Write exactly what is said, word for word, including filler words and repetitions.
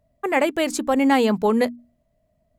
நடைப்பயிற்சி பண்ணினா என் பொண்ணு.